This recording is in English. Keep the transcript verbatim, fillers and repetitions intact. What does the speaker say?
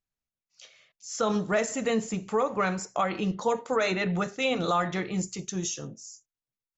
Some residency programs are incorporated within larger institutions.